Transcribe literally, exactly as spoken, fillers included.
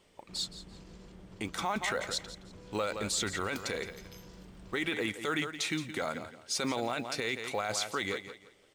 In contrast, La Insurgente, rated a thirty-two gun Semillante class frigate,